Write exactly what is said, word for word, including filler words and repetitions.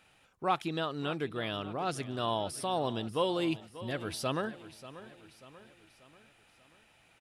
Rocky Mountain Underground, Rosignol, Solomon, Voli, Never Summer.